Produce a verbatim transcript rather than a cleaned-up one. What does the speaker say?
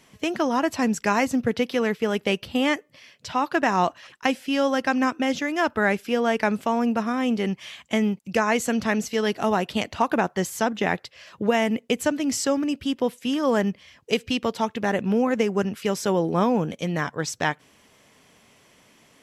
I think a lot of times guys in particular feel like they can't talk about, I feel like I'm not measuring up, or I feel like I'm falling behind. And, and guys sometimes feel like, oh, I can't talk about this subject, when it's something so many people feel. And if people talked about it more, they wouldn't feel so alone in that respect.